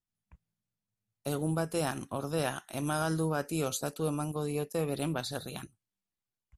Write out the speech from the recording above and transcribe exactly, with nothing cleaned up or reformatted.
Egun batean, ordea, ema galdu bati ostatu emango diote beren baserrian.